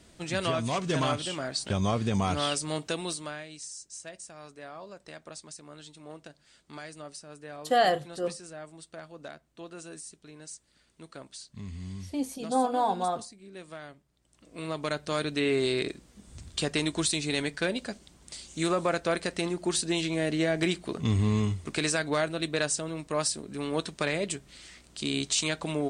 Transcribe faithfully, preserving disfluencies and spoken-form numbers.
No dia, dia nove de março. Dia nove de março, né? Dia nove de março. Nós montamos mais sete salas de aula. Até a próxima semana a gente monta mais nove salas de aula. Certo. Que nós precisávamos para rodar todas as disciplinas no campus. Uhum. Sim, sim. Nós não, não, vamos mas... conseguir levar um laboratório de... que atende o curso de engenharia mecânica e o laboratório que atende o curso de engenharia agrícola. Uhum. Porque eles aguardam a liberação de um, próximo, de um outro prédio que tinha como